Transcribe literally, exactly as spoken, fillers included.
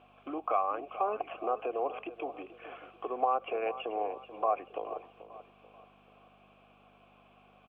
Luka Einfalt na tenorski tubi, po domače rečemo baritonom.